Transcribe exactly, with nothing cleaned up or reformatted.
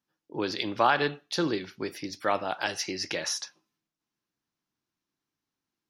was invited to live with his brother as his guest.